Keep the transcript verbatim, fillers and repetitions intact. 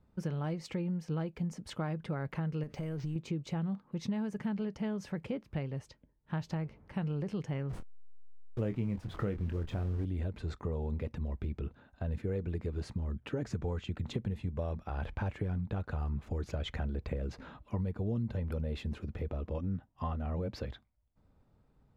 and live streams, like and subscribe to our Candlelit Tales YouTube channel, which now has a Candlelit Tales for Kids playlist. Hashtag Candlelit Tales. Liking and subscribing to our channel really helps us grow and get to more people. And if you're able to give us more direct support, you can chip in a few bob at patreon.com forward slash Candlelit Tales or make a one-time donation through the PayPal button on our website.